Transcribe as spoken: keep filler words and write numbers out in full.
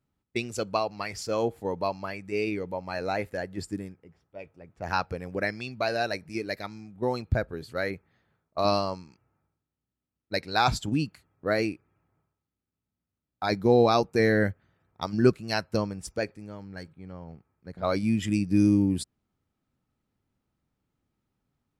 things about myself or about my day or about my life that I just didn't expect like to happen. And what I mean by that, like the like I'm growing peppers, right? Um, like last week, right? I go out there, I'm looking at them, inspecting them, like, you know, like how I usually do.